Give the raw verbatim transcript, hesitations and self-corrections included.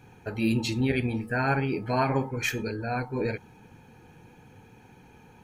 di ingegneri militari, varo, prosciugò il lago e